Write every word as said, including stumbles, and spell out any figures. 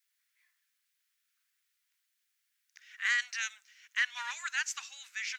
And, um, and moreover, that's the whole vision